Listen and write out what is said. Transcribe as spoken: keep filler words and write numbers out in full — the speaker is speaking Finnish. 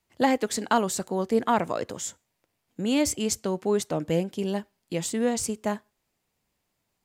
Lähetyksen alussa kuultiin arvoitus. Mies istuu puiston penkillä ja syö sitä,